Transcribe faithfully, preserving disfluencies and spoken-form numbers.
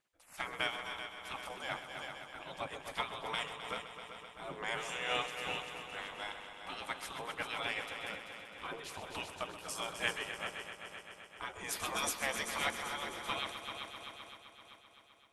Senlerin katıldı ya. O da intikam almaya gitti. Mevzuyu böyle daha akıllı bir yere getirdi. Hani işte o dostların kızı eve geldi. Hani insanların sevdiği karakterleri bu kadar